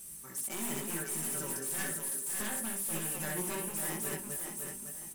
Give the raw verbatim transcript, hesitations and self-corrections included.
and here is the result. Start by saying thirty-five percent with